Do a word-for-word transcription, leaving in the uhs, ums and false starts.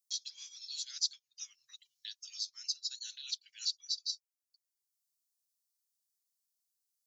Es trobaven dos gats que portaven un ratolinet de les mans ensenyant-li les primeres passes.